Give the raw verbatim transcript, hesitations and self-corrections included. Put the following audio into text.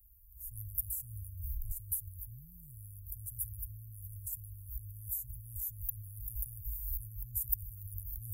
su indicazione del Consorzio dei Comuni. Il Consorzio dei Comuni aveva sollevato dieci tematiche, per lo più si trattava di